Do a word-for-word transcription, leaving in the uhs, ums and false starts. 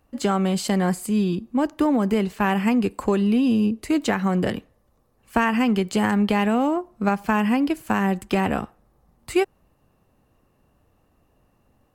جامعه شناسی ما دو مدل فرهنگ کلی توی جهان داریم. فرهنگ جمع‌گرا و فرهنگ فردگرا. توی